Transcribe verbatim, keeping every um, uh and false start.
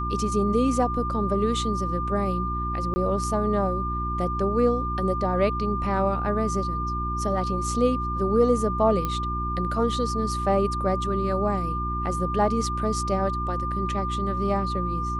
It is in these upper convolutions of the brain, as we also know, that the will and the directing power are resident, so that in sleep the will is abolished and consciousness fades gradually away, as the blood is pressed out by the contraction of the arteries.